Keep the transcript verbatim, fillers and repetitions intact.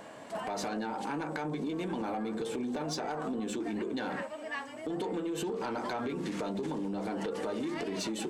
Pasalnya, anak kambing ini mengalami kesulitan saat menyusu induknya. Untuk menyusu, anak kambing dibantu menggunakan dot bayi berisi susu